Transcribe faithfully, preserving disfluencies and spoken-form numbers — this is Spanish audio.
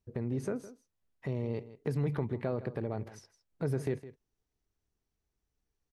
independizas, eh, es muy complicado que te levantes. Es decir,